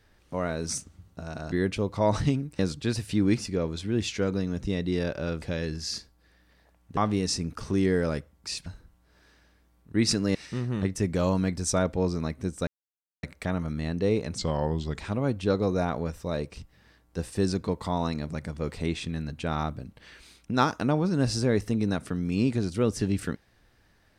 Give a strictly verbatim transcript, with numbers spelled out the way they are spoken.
or as uh, spiritual calling. As just a few weeks ago, I was really struggling with the idea of, because obvious and clear, like recently, mm-hmm. like to go and make disciples, and like this like, like kind of a mandate. And so I was like, how do I juggle that with like the physical calling of like a vocation in the job? And not, and I wasn't necessarily thinking that for me, because it's relatively for